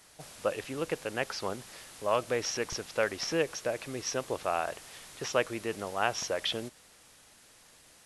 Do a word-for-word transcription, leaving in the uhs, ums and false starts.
But if you look at the next one, log base six of thirty-six, that can be simplified, just like we did in the last section.